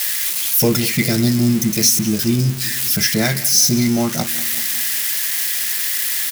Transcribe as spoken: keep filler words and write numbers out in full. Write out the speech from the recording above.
Folglich begannen nun die Destillerien verstärkt Single Malt ab.